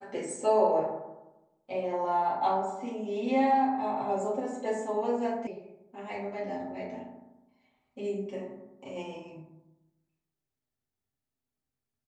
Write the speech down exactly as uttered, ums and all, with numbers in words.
pessoa, ela auxilia a as outras pessoas a ter ai, não vai dar, não vai dar. Eita, eh